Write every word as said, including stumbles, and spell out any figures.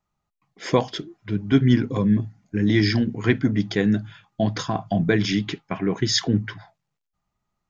Forte de deux mille hommes, la Légion républicaine entra en Belgique par le Risquons-Tout.